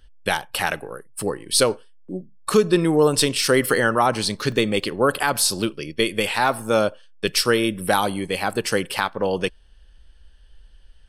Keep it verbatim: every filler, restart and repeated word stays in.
that category for you. So could the New Orleans Saints trade for Aaron Rodgers, and could they make it work? Absolutely. They they have the the trade value, they have the trade capital. They